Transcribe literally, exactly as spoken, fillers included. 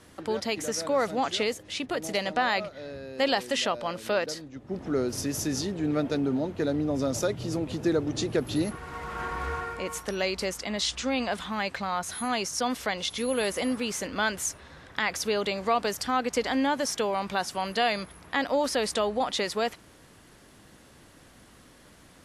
The couple takes a score of watches, she puts it in a bag. They left the shop on foot. Du couple s'est saisi d'une vingtaine de montres qu'elle a mis dans un sac. Ils ont quitté la boutique à pied. It's the latest in a string of high-class heists on French jewelers in recent months. Axe-wielding robbers targeted another store on Place Vendôme and also stole watches worth